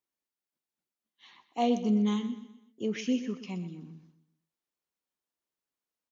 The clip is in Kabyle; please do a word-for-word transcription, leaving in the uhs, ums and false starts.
Ay d-nnan iwet-it ukamyun.